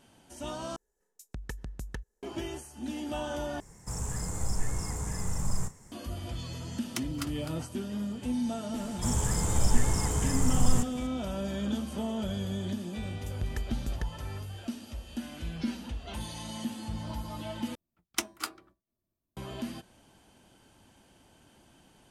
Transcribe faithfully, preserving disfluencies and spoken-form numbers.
Mir hast du immer, immer einen Freund.